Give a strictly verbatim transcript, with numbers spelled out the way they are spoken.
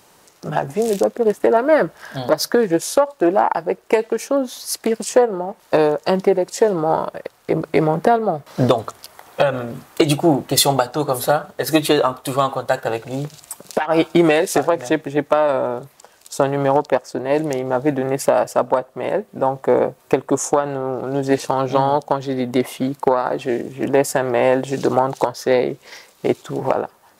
ma vie ne doit plus rester la même. Mmh. Parce que je sors de là avec quelque chose spirituellement, euh, intellectuellement et, et mentalement. Donc, euh, et du coup, question bateau comme ça, est-ce que tu es en, toujours en contact avec lui? Par email, c'est vrai email. que je n'ai pas euh, son numéro personnel, mais il m'avait donné sa, sa boîte mail. Donc, euh, quelquefois, nous, nous échangeons. Mmh. Quand j'ai des défis, quoi, je, je laisse un mail, je demande conseil et tout, voilà.